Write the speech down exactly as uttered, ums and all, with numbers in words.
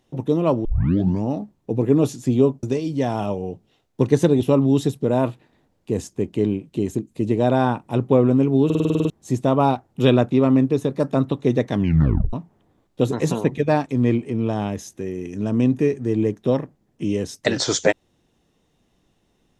¿Por qué no la buscó, no? ¿O por qué no siguió de ella? ¿O por qué se regresó al bus a esperar que, este, que, el- que, se- que llegara al pueblo en el bus si estaba relativamente cerca, tanto que ella caminó, ¿no? Entonces, eso se Ujú. queda en el, en la, este, en la mente del lector y El este, suspenso.